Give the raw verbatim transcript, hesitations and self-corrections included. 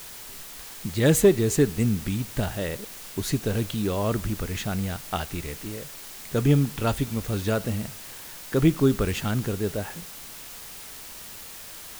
जैसे जैसे दिन बीतता है उसी तरह की और भी परेशानियां आती रहती है। कभी हम ट्रैफिक में फंस जाते हैं, कभी कोई परेशान कर देता है।